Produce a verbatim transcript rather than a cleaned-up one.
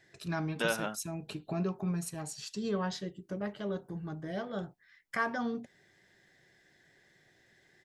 Que na minha Aham. concepção, que quando eu comecei a assistir, eu achei que toda aquela turma dela, cada um